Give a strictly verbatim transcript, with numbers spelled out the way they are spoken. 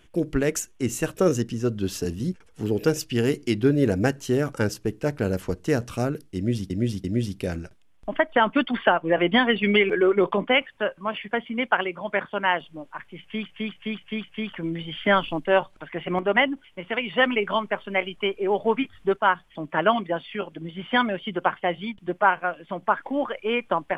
complexe et certains épisodes de sa vie vous ont inspiré et donné la matière à un spectacle à la fois théâtral et, musique, et, musique, et musical. En fait, c'est un peu tout ça. Vous avez bien résumé le, le contexte. Moi, je suis fascinée par les grands personnages, bon, artistiques, artistiques, artistiques, musiciens, chanteurs, parce que c'est mon domaine. Mais c'est vrai que j'aime les grandes personnalités. Et Horowitz, de par son talent, bien sûr, de musicien, mais aussi de par sa vie, de par son parcours, est un personnage